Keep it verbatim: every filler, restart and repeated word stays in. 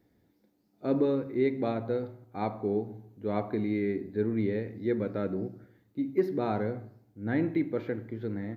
अब एक बात आपको जो आपके लिए ज़रूरी है ये बता दूं कि इस बार नब्बे परसेंट क्वेश्चन हैं